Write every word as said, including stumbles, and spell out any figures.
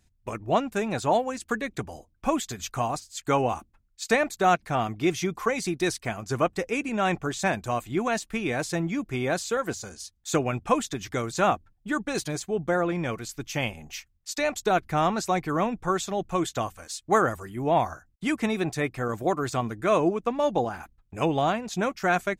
But one thing is always predictable. Postage costs go up. Stamps dot com gives you crazy discounts of up to eighty-nine percent off U S P S and U P S services. So when postage goes up, your business will barely notice the change. Stamps dot com is like your own personal post office, wherever you are. You can even take care of orders on the go with the mobile app. No lines, no traffic,